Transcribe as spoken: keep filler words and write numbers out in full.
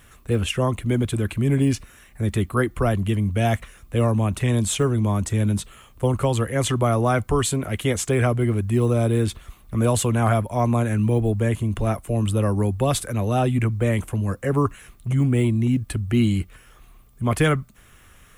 They have a strong commitment to their communities, and they take great pride in giving back. They are Montanans serving Montanans. Phone calls are answered by a live person. I can't state how big of a deal that is. And they also now have online and mobile banking platforms that are robust and allow you to bank from wherever you may need to be. The Montana